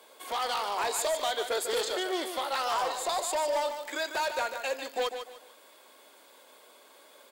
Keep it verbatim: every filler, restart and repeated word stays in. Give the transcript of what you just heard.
I saw manifestation. I saw someone greater than anybody.